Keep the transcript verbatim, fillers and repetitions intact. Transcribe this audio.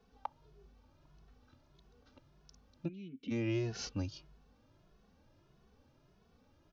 неинтересный